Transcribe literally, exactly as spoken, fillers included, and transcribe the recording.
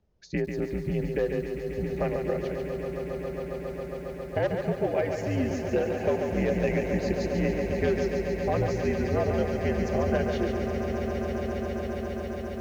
C S C can be embedded in Final Project. I have a couple I Cs that help the Amiga three sixty-eight because honestly there's not enough pins on that chip.